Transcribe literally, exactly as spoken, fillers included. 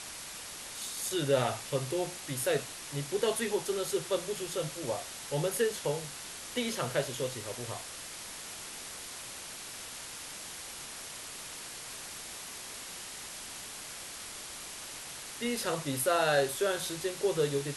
是的啊，很多比赛你不到最后真的是分不出胜负啊。我们先从第一场开始说起好不好？第一场比赛虽然时间过得有点